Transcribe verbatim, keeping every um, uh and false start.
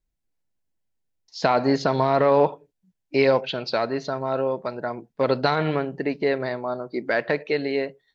शादी समारोह। A option शादी समारोह। पंद्रह प्रधानमंत्री के मेहमानों की बैठक के लिए।